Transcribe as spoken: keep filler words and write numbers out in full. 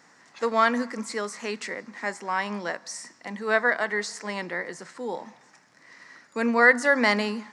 The one who conceals hatred has lying lips, and whoever utters slander is a fool. When words are many,